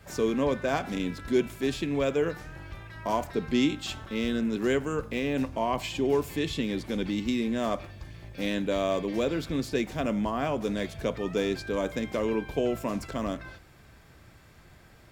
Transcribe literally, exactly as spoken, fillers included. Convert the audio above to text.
So you know what that means. Good fishing weather off the beach and in the river, and offshore fishing is going to be heating up. And uh, the weather's going to stay kind of mild the next couple of days still. I think our little cold front's kind of